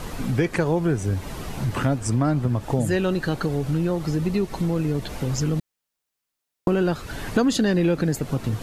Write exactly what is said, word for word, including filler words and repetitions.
די קרוב לזה, מבחינת זמן ומקום. זה לא נקרא קרוב. ניו יורק זה בדיוק כמו להיות פה. זה לא... לא משנה, אני לא אכנס לפרטים.